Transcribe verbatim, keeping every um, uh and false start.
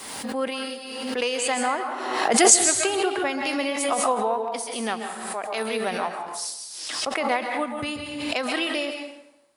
Puri place and all. Just fifteen to twenty minutes of a walk is enough for every one of us. Okay, that would be every day